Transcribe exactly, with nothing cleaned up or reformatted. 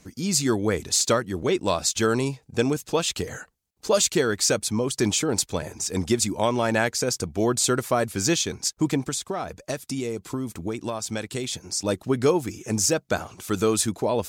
for easier way to start your weight loss journey than with PlushCare. PlushCare accepts most insurance plans and gives you online access to board-certified physicians who can prescribe F D A-approved weight loss medications like Wegovy and Zepbound for those who qualify.